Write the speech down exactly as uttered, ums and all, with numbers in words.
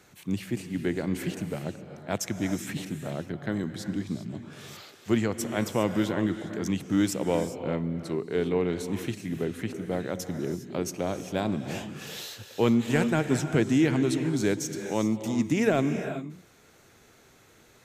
nicht Fichtelgebirge, am Fichtelberg, Erzgebirge Fichtelberg, da kam ich ein bisschen durcheinander. Wurde ich auch ein, zwei Mal böse angeguckt, also nicht böse, aber ähm, so, äh, Leute, das ist nicht Fichtelgebirge, Fichtelberg, Erzgebirge, alles klar, ich lerne mehr. Und die hatten halt eine super Idee, haben das umgesetzt und die Idee dann